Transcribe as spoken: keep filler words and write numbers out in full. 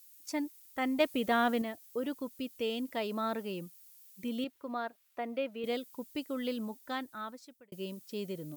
അച്ഛൻ തന്റെ പിതാവിന് ഒരു കുപ്പി തേൻ കൈമാറുകയും ദിലീപ് കുമാർ തന്റെ വിരൽ കുപ്പിക്കുള്ളിൽ മുക്കാൻ ആവശ്യപ്പെടുകയും ചെയ്തിരുന്നു.